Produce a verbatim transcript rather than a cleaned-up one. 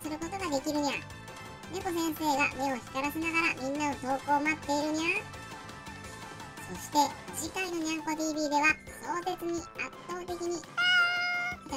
することができるにゃ。猫先生が目を光らせながらみんなの投稿を待っているにゃ。そして次回のにゃんこ ティーブイ では壮絶に圧倒的に